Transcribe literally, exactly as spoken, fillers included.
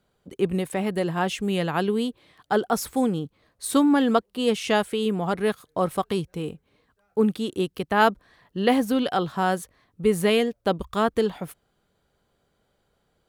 ابن فہد الہاشمی العلوی الاصفونی ثم المکی الشافعی مؤرخ اور فقیہ تھے ان کی ایک کتاب لحظ الالحاظ بذیل طبقات الحفاظ